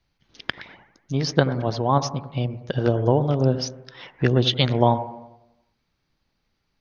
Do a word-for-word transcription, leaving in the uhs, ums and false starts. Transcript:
Neasden was once nicknamed the loneliest village in Lon.